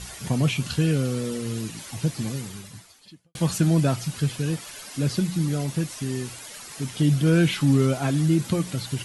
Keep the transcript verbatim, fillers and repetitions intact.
Enfin, moi, je suis très... Euh... En fait, non. J'ai pas forcément d'artiste préféré. La seule qui me vient en tête, c'est peut-être Kate Bush ou euh, à l'époque, parce que je